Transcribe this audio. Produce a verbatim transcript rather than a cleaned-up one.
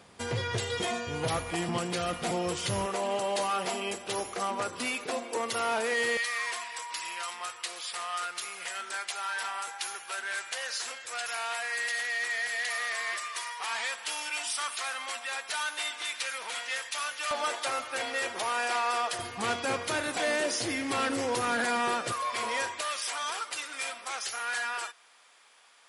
बाक़ी मञा थो सुणो आहीं तोखां वधीक कोन आहे जीअं मां तोसां नीहं लॻायां दिलबर बेसुपर आहे आहे दूर सफ़र मुंहिंजा जानी जिगर हुजे पंहिंजो वतन ते निभाया मां त परदेसी माण्हू आहियां कीअं तोसां दिल फसाया।